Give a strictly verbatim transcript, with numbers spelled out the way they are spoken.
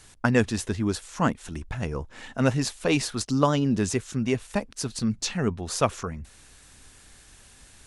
I noticed that he was frightfully pale, and that his face was lined as if from the effects of some terrible suffering.